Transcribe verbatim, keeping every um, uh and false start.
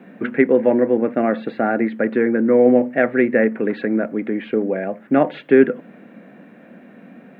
with people vulnerable within our societies by doing the normal, everyday policing that we do so well. Not stood